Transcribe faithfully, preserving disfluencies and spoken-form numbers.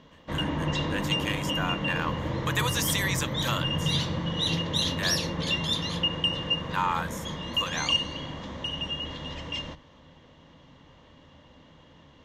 Bet you can't stop now. But there was a series of guns that Nas put out.